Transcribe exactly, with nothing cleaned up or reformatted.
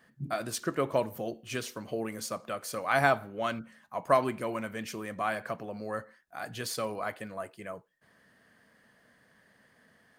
uh, this crypto called Volt just from holding a Subduck. So I have one. I'll probably go in eventually and buy a couple of more uh, just so I can like, you know,